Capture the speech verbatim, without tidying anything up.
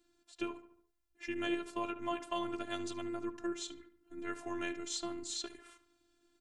Still, she may have thought it might fall into the hands of another person, and therefore made her son safe.